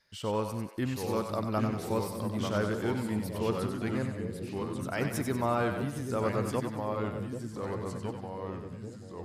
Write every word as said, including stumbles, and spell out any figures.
Chancen, im Slot am langen Pfosten die Scheibe irgendwie ins Tor zu bringen. Das einzige Mal, wie sie es aber dann doch mal